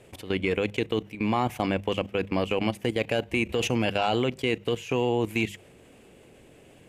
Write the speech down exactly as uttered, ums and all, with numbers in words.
τον καιρό και το ότι μάθαμε πώς να προετοιμαζόμαστε για κάτι τόσο μεγάλο και τόσο δύσκολο.